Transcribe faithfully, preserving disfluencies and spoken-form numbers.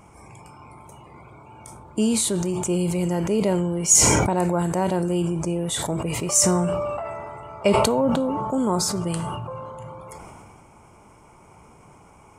Isto de ter verdadeira luz para guardar a lei de Deus com perfeição é todo o nosso bem.